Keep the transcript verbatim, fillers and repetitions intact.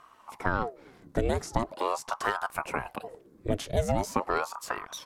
Cool. The next step is to tag it for tracking, which isn't as simple as it sounds.